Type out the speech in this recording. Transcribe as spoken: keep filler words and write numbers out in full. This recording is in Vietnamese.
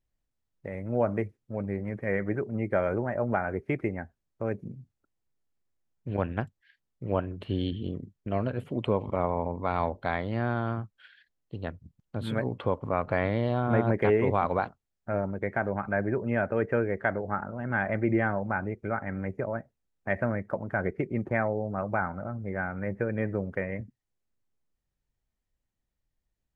Cái nguồn đi, nguồn thì như thế, ví dụ như cả lúc này ông bảo là cái chip gì nhỉ? Tôi Nguồn á, nguồn thì nó lại phụ thuộc vào vào cái uh, gì nhỉ, nó sẽ mấy phụ thuộc vào cái mấy mấy uh, cái card đồ họa của bạn. ờ, mấy cái card đồ họa đấy, ví dụ như là tôi chơi cái card đồ họa lúc nãy mà Nvidia ông bảo đi, cái loại mấy triệu ấy này, xong rồi cộng với cả cái chip Intel mà ông bảo nữa, thì là nên chơi nên dùng cái